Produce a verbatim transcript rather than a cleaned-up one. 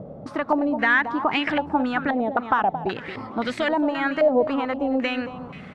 nuestra comunidad que eigenlijk familia planeta para be. Nosotros solamente hopi gente tienen